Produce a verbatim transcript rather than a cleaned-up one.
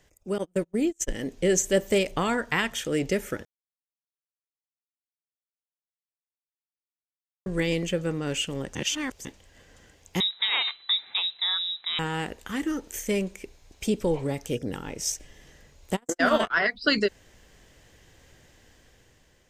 Well, the reason is that they are actually different. Range of emotional expression. Uh, I don't think people recognize. That's no, not, I actually did.